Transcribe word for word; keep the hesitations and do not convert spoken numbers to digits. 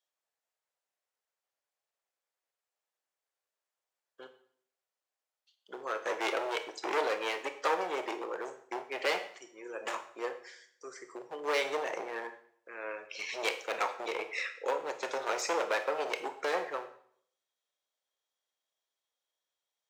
Ừm. Đúng rồi, tại vì âm nhạc chủ yếu là nghe tiết tấu, giai điệu mà, đúng hông? Kiểu nghe Rap thì như là đọc vậy á, tôi thì cũng hông quen với lại, à, ờ, nghe nhạc và đọc như vậy. Ủa, mà cho tôi hỏi xíu là bạn có nghe nhạc quốc tế hay không?